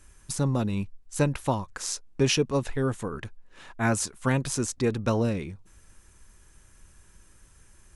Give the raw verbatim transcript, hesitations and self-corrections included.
some money, sent Fox, Bishop of Hereford, as Francis did Bellay.